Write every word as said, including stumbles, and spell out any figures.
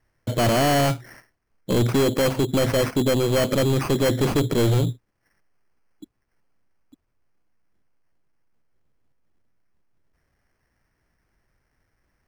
parar, ou se eu posso começar a estudar para não chegar a ter surpresa.